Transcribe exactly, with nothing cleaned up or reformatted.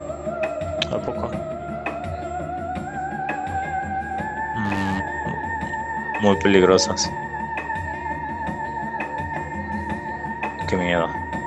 Ah, pourquoi? Mm, muy peligrosas. Qué miedo.